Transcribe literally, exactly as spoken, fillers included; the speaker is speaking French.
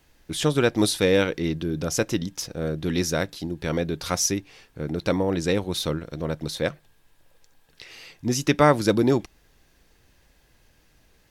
sciences de l'atmosphère et de, d'un satellite euh, de l'E S A qui nous permet de tracer euh, notamment les aérosols dans l'atmosphère. N'hésitez pas à vous abonner au